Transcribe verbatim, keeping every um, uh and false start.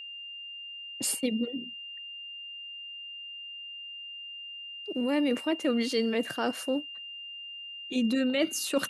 C'est bon. Ouais, mais pourquoi tu es obligé de mettre à fond? Et de mettre sur